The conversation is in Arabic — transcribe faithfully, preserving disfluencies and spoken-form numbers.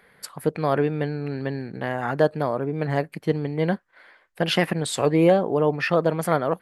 ثقافتنا قريبين من من عاداتنا، وقريبين من حاجات كتير مننا. فانا شايف ان السعوديه، ولو مش هقدر مثلا اروح